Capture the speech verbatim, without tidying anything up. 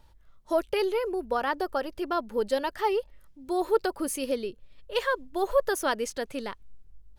ହୋଟେଲ୍‌ରେ ମୁଁ ବରାଦ କରିଥିବା ଭୋଜନ ଖାଇ ବହୁତ ଖୁସି ହେଲି। ଏହା ବହୁତ ସ୍ୱାଦିଷ୍ଟ ଥିଲା।